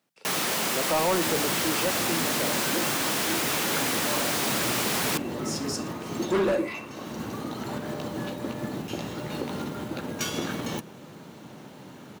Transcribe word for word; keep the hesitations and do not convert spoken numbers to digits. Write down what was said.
La parole est à monsieur Jacques Pélissard. السياسة بكل أريحية.